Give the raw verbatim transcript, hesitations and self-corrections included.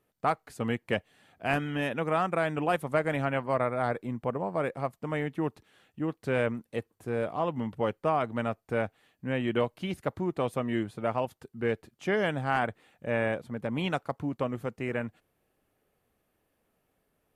Tack så mycket. Um, några andra än Life of Agony har jag varit här in på. De har, varit, haft, de har ju inte gjort, gjort um, ett uh, album på ett tag, men att uh, nu är ju då Keith Caputo som ju sådär halvt böt kön här, uh, som heter Mina Caputo nu för tiden.